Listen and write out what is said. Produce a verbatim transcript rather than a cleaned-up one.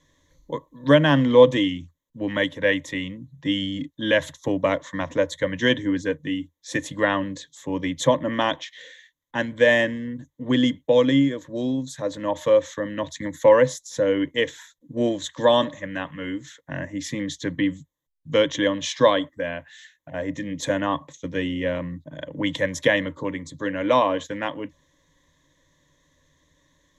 Well, Renan Lodi will make it eighteen, the left fullback from Atletico Madrid, who was at the City ground for the Tottenham match. And then Willy Boly of Wolves has an offer from Nottingham Forest. So if Wolves grant him that move, uh, he seems to be virtually on strike there. Uh, he didn't turn up for the um, uh, weekend's game, according to Bruno Lage, then that would